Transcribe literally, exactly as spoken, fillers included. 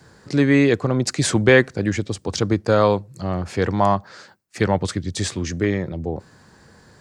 Jednotlivý ekonomický subjekt, ať už je to spotřebitel, firma, firma poskytující služby nebo